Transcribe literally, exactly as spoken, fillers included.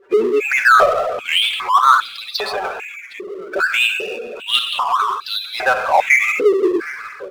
చేశాను.